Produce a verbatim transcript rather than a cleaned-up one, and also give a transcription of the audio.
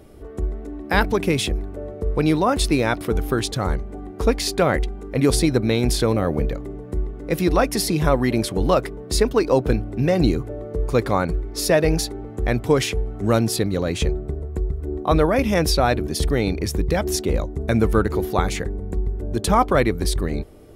Application. When you launch the app for the first time, click Start and you'll see the main Sonar window. If you'd like to see how readings will look, simply open Menu, click on Settings, and push Run Simulation. On the right-hand side of the screen is the depth scale and the vertical flasher. The top right of the screen